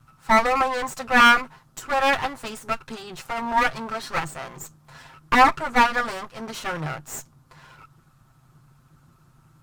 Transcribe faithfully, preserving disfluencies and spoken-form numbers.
Follow my Instagram, Twitter, and Facebook page for more English lessons. I'll provide a link in the show notes.